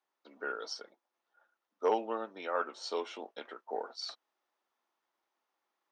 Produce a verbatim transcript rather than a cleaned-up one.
Embarrassing. Go learn the art of social intercourse.